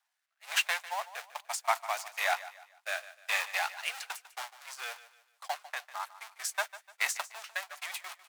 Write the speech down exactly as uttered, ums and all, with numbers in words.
eingestellt worden. Das war quasi der, der, der, der Eintrittspunkt in diese Content-Marketing-Kiste. Er ist dazu gestellt auf YouTube.